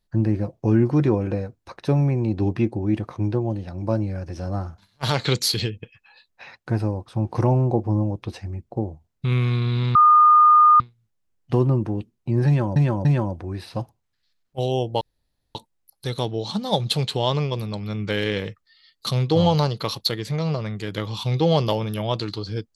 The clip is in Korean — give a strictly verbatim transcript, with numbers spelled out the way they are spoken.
근데 이게 얼굴이 원래 박정민이 노비고 오히려 강동원이 양반이어야 되잖아. 아, 그렇지. 그래서 좀 그런 거 보는 것도 재밌고. 음, 너는 뭐 인생 영화, 인생 영화 뭐 있어? 어, 막 내가 뭐 하나 엄청 좋아하는 거는 없는데, 강동원 어, 하니까 갑자기 생각나는 게 내가 강동원 나오는 영화들도 되-